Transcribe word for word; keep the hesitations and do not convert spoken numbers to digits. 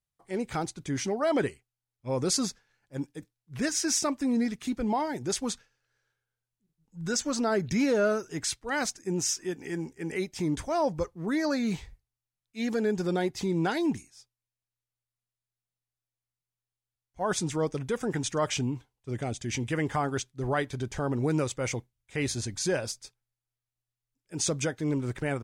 any constitutional remedy. Oh, this is and it, this is something you need to keep in mind. This was this was an idea expressed in in in eighteen twelve, but really even into the nineteen nineties. Parsons wrote that a different construction to the Constitution, giving Congress the right to determine when those special cases exist and subjecting them to the command of